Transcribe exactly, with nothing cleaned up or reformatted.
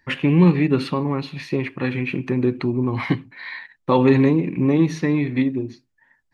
Acho que uma vida só não é suficiente para a gente entender tudo, não. Talvez nem, nem cem vidas.